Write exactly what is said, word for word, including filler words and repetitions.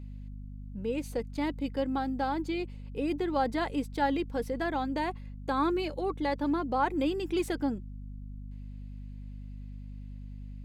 में सच्चैं फिकरमंद आं जे एह् दरोआजा इस चाल्ली फसे दा रौंह्दा ऐ तां में होटलै थमां बाह्‌र नेईं निकली सकङ।